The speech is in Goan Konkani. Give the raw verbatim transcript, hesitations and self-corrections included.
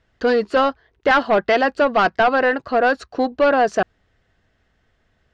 थंयचो त्या हॉटेलाचो वातावरण खरोच खूब बरो आसा.